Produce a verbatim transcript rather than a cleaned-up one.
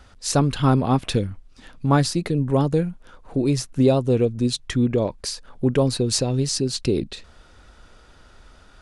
Some time after, my second brother, who is the other of these two dogs, would also sell his estate.